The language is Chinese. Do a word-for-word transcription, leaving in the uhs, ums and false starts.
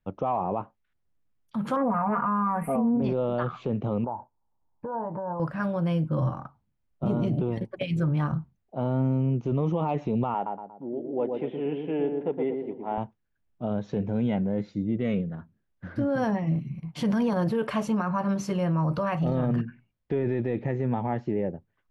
呃抓娃娃，哦，抓娃娃啊，哦，新年那个档，沈腾的，对对，我看过那个，你你嗯，你觉得这对，个电影怎么样？嗯，只能说还行吧。我我其实是特别喜欢，呃，沈腾演的喜剧电影的。对，沈腾演的就是开心麻花他们系列嘛，我都还挺喜欢看。嗯，对对对，开心麻花系列的。